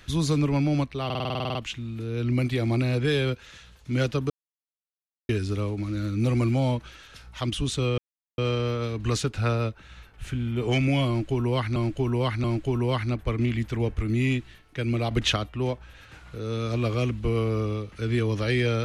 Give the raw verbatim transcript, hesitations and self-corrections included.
زوزة نورمالمون ما تلعبش المندية معناها هذا ما يعتبر جازرة معناها نورمالمون حمسوسة بلاصتها في الأوموا نقولوا احنا نقولوا احنا نقولوا احنا برمي لي تروا برمي كان ما لعبتش على الطلوع الله غالب هذه وضعية